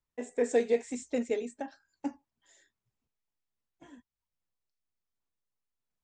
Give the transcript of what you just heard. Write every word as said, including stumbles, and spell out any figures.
Este soy yo existencialista.